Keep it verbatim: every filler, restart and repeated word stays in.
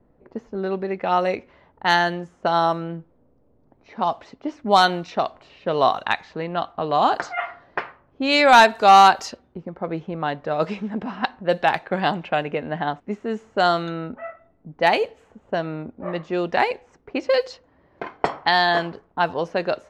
just a little bit of garlic, and some chopped, just one chopped shallot, actually, not a lot. Here I've got, you can probably hear my dog in the, back, the background trying to get in the house. This is some dates, some medjool dates, pitted. And I've also got